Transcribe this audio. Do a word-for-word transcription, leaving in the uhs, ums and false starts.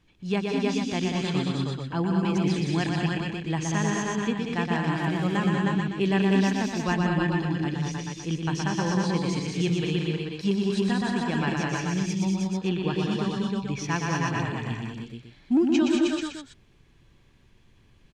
Y aquí visitaremos, a un mes de su muerte, la sala dedicada a Alfredo Lama, el artista cubano muerto en París, el pasado once de septiembre, quien gustaba de llamarse a sí mismo el Guajiro de Sagua la Grande. Muchos